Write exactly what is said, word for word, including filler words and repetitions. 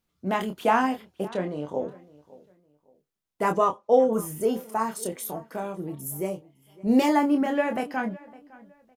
Marie-Pierre est un héros. D'avoir osé faire ce que son cœur lui disait. Mélanie Miller avec un